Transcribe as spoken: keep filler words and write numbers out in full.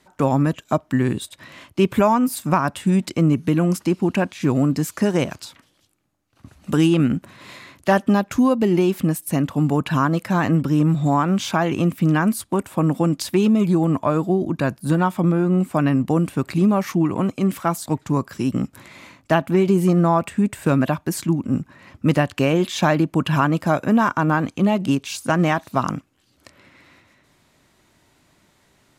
damit oplöst. Die Plans ward hüt in die Bildungsdeputation diskuriert. Bremen. Das Naturbelebniszentrum Botanica in Bremen-Horn schall in Finanzbütt von rund zwei Millionen Euro und das Sünnervermögen von den Bund für Klimaschul und Infrastruktur kriegen. Dat will die sie Nordhüt Vormittag besluten. Mit dat Geld schall die Botanica unter anderem energetisch saniert waren.